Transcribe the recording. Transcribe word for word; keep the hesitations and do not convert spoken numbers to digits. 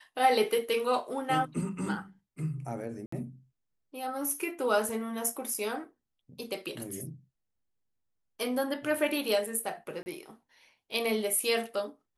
Vale, te tengo una última. A ver, dime. Digamos que tú vas en una excursión y te Muy pierdes. bien. ¿En dónde preferirías estar perdido? ¿En el desierto?